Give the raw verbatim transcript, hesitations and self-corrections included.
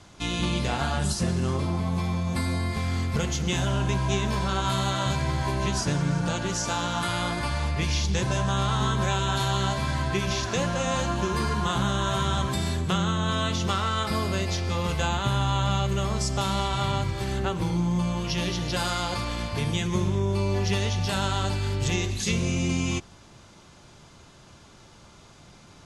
Jídáš se mnou, proč měl bych jim lhát, že jsem tady sám, když tebe mám rád, když tebe tu mám. Máš má ovečko dávno spát a můžeš hřát, ty mě můžeš hřát, vždyť přijít.